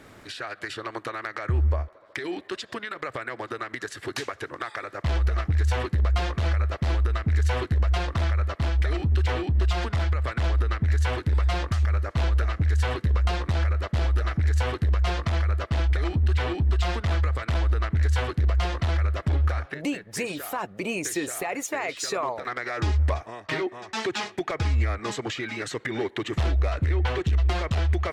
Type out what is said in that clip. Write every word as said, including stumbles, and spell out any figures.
Deixa, deixa ela montar na garupa. Que eu tô tipo Nina Bravanel, mandando a mídia se fuder, batendo na cara da p***, mandando a mídia se fuder, batendo na cara da p***, mandando a mídia se fuder, batendo na cara da p***. Que eu tô, eu tô tipo Nina Bravanel, mandando a mídia se fuder, batendo na cara da p***, mandando a mídia se fuder, batendo na cara da p***, mandando a mídia se fuder, batendo na cara da p***. Que eu tô, eu tô tipo Nina Bravanel, mandando a mídia se fuder, batendo na cara da p***. D J Fabrício Satisfaction. Na minha garupa. Eu tô tipo cabrinha, não sou mochilinha, sou piloto de fuga. Eu tô tipo cabrinha.